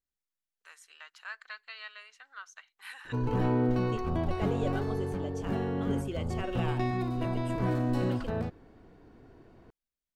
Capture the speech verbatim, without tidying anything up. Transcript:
Deshilachada creo que ya le dicen, no sé. Sí, acá le llamamos deshilachada, ¿no? Deshilachar la, la pechuga.